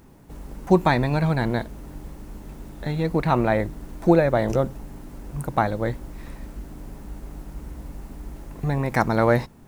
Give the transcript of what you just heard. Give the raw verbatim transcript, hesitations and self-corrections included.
พูดไปแม่งก็เท่านั้นน่ะไอ้เหี้ยกูทำอะไรพูดอะไรไปมันก็ก็ไปแล้วเว้ยแม่งไม่กลับมาแล้วเว้ย